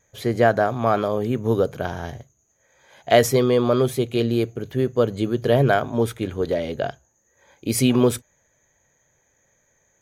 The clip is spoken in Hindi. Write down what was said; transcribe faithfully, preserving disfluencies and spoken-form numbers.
सबसे ज़्यादा मानव ही भुगत रहा है। ऐसे में मनुष्य के लिए पृथ्वी पर जीवित रहना मुश्किल हो जाएगा। इसी मुश्किल